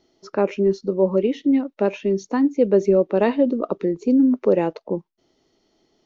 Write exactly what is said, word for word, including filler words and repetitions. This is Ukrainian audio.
оскарження судового рішення першої інстанції без його перегляду в апеляційному порядку.